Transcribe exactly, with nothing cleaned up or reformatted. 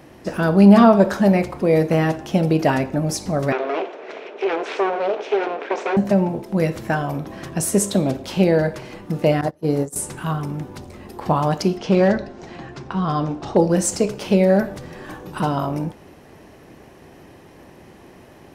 Uh, we now have a clinic where that can be diagnosed more readily, and so we can present them with um, a system of care that is um, quality care, um, holistic care, um,